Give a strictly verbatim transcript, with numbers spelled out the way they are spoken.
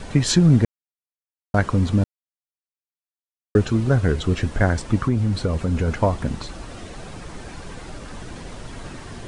He soon got Lackland's message to letters which had passed between himself and Judge Hawkins.